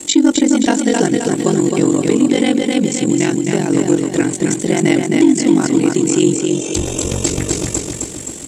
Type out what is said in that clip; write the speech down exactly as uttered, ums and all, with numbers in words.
și vă prezint astăzi la microfonul Europe Libere emisiunea Dialoguri Transnistriene din sumarul ediției.